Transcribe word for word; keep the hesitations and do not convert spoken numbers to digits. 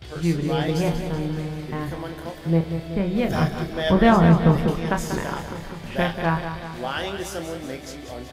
Ljudligheten med tjejerna. Och det har jag så fortsatt med. Försöka